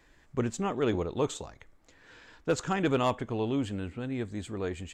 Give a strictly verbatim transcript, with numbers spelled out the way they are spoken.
But it's not really what it looks like. That's kind of an optical illusion, as many of these relationships